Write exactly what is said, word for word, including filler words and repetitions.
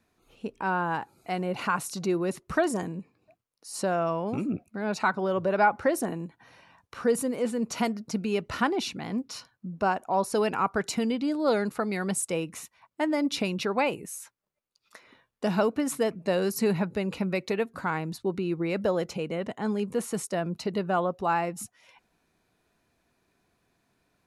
He, uh, and it has to do with prison. So mm. we're going to talk a little bit about prison. Prison is intended to be a punishment, but also an opportunity to learn from your mistakes and then change your ways. The hope is that those who have been convicted of crimes will be rehabilitated and leave the system to develop lives